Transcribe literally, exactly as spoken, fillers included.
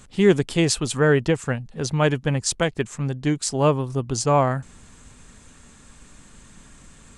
Here the case was very different, as might have been expected from the Duke's love of the bizarre.